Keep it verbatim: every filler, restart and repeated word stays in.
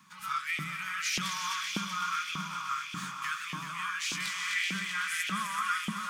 فقیر شاه